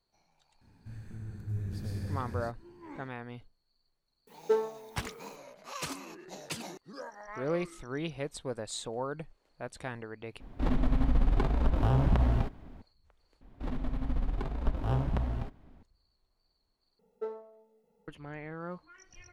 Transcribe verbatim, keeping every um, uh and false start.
Come on, bro. Come at me. Really? Three hits with a sword? That's kind of ridiculous. Where's my arrow?